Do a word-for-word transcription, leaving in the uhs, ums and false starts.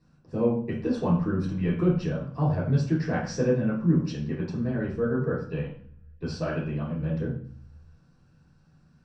So, if this one proves to be a good gem, I'll have Mister Track set it in a brooch and give it to Mary for her birthday, decided the young inventor.